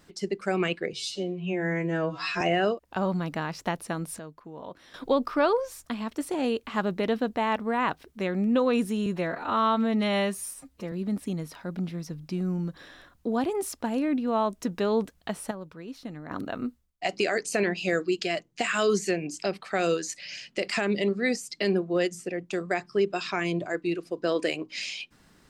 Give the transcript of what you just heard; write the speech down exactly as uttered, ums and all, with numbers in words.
to the crow migration here in Ohio. Oh my gosh, that sounds so cool. Well, crows, I have to say, have a bit of a bad rap. They're noisy, they're ominous, they're even seen as harbingers of doom. What inspired you all to build a celebration around them? At the Art Center here, we get thousands of crows that come and roost in the woods that are directly behind our beautiful building.